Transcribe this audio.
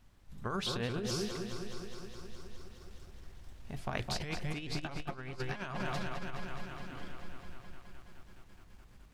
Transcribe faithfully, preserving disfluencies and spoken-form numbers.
versus if I take these upgrades out,